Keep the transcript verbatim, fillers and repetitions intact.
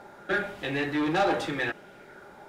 and then do another two minute